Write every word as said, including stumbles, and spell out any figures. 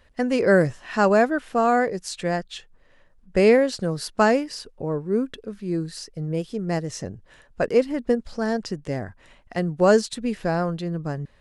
And the earth, however far it stretch, bears no spice or root of use in making medicine, but it had been planted there, and was to be found in abundance.